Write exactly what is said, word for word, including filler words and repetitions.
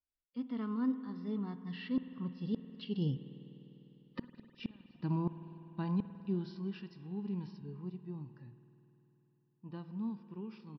Это роман о взаимоотношениях матерей и дочерей. Так часто можно понять и услышать вовремя своего ребенка. Давно в прошлом